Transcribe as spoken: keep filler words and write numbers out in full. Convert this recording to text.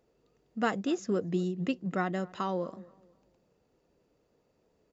But this would be Big Brother power.